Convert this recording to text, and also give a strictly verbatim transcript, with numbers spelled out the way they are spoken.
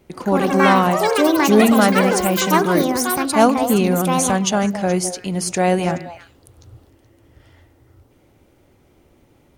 Recorded live during my meditation groups held here on the Sunshine Coast in Australia.